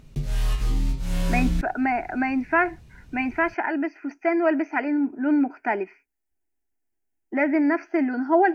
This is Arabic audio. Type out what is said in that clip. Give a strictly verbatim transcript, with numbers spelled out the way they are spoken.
ما ينفع ما, ما ينفعش ما ينفعش البس فستان والبس عليه لون مختلف، لازم نفس اللون. هو